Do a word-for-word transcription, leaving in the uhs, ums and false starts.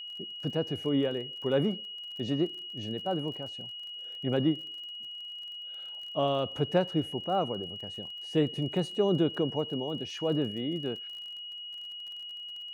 peut-être il faut y aller pour la vie. Et j'ai dit, je n'ai pas de vocation. Il m'a dit, euh, peut-être il ne faut pas avoir de vocation. C'est une question de comportement, de choix de vie, de...